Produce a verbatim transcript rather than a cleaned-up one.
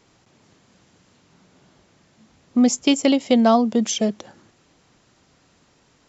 мстители финал бюджет